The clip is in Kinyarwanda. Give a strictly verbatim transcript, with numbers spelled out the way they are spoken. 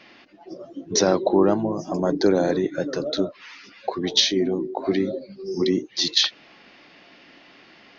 nzakuramo amadorari atatu kubiciro kuri buri gice